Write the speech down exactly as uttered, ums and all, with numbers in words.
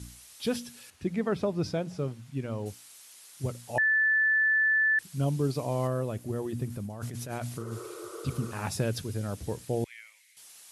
just to give ourselves a sense of, you know, what our numbers are, like where we think the market's at for different assets within our portfolio.